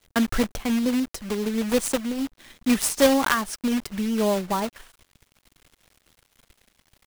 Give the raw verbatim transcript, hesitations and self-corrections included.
and pretending to believe this of me, you still ask me to be your wife?